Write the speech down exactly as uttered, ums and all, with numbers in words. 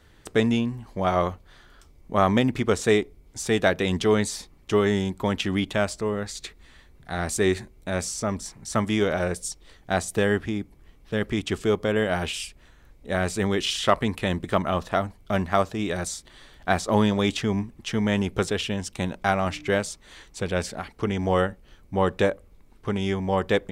Spending, while while many people say say that they enjoy enjoy going to retail stores, uh, say as some some view it as as therapy therapy to feel better, as as in which shopping can become unhealthy, as as owning way too too many possessions can add on stress, such as uh, putting more more debt, putting you more debt